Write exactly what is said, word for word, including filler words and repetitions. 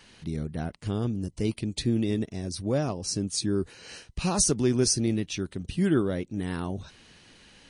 radio dot com, and that they can tune in as well, since you're possibly listening at your computer right now.